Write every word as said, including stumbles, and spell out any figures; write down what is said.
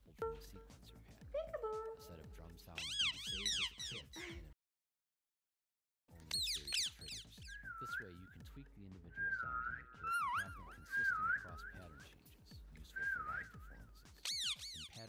from the sequencer pad. Peekaboo. A set of drum sounds can be saved as a kit and only a series of triggers. This way you can tweak the individual sounds in your kit and have them consistent across pattern changes, useful for live performances. In pattern